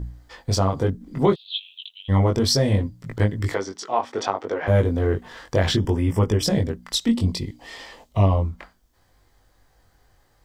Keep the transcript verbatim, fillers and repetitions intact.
It's not their voice on what they're saying, because it's off the top of their head, and they're they actually believe what they're saying. They're speaking to you. Um,